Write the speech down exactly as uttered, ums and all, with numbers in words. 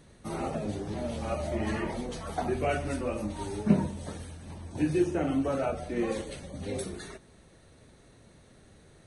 आपके डिपार्टमेंट वालों को दिस इज द नंबर आपके